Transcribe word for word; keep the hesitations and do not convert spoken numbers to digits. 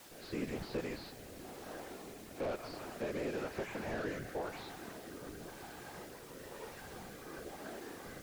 sieging cities, but they made it a fish and herring force.